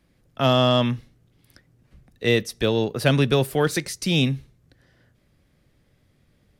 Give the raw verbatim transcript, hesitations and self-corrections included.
Um, it's Bill Assembly Bill four sixteen.